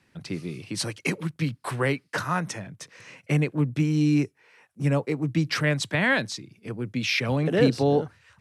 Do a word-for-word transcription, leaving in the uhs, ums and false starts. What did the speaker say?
on T V. He's like, it would be great content, and it would be, you know, it would be transparency. It would be showing it people. Is, yeah.